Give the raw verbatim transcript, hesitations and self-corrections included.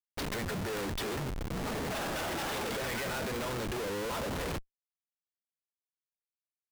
to drink a beer or two. But then again, I've been known to do a lot of things.